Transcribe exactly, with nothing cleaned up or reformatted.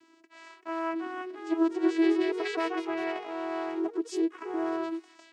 На пути.